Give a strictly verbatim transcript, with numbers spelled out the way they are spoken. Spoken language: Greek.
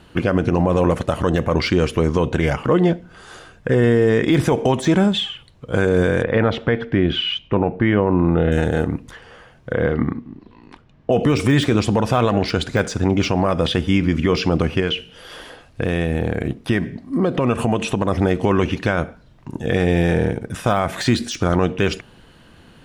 με την ομάδα όλα αυτά τα χρόνια παρουσίας του, εδώ τρία χρόνια. Ε, ήρθε ο Κότσιρας, ε, ένας παίκτης τον οποίον, ε, ε, ο οποίος βρίσκεται στον προθάλαμο ουσιαστικά της εθνικής ομάδας, έχει ήδη δύο συμμετοχές ε, και με τον ερχομό του στον Παναθηναϊκό λογικά ε, θα αυξήσει τις πιθανότητες του